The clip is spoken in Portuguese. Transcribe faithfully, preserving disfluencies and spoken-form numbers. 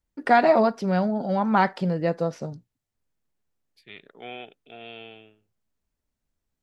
O cara é ótimo, é um- uma máquina de atuação. Sim, um, um,